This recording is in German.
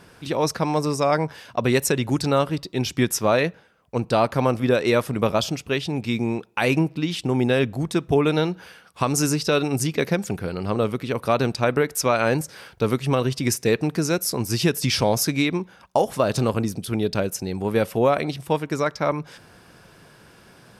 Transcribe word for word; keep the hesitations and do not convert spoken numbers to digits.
aus, kann man so sagen. Aber jetzt ja die gute Nachricht in Spiel zwei. Und da kann man wieder eher von überraschend sprechen. Gegen eigentlich nominell gute Polinnen haben sie sich da einen Sieg erkämpfen können und haben da wirklich auch gerade im Tiebreak zwei eins da wirklich mal ein richtiges Statement gesetzt und sich jetzt die Chance gegeben, auch weiter noch in diesem Turnier teilzunehmen. Wo wir ja vorher eigentlich im Vorfeld gesagt haben,